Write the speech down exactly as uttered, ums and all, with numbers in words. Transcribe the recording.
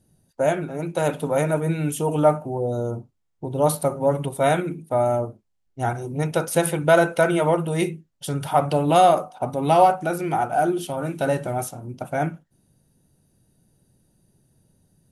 فاهم؟ لان انت بتبقى هنا بين شغلك و... ودراستك برضو، فاهم؟ ف يعني ان انت تسافر بلد تانية برضو ايه عشان تحضر لها تحضر لها وقت، لازم على الاقل شهرين ثلاثة مثلا، انت فاهم؟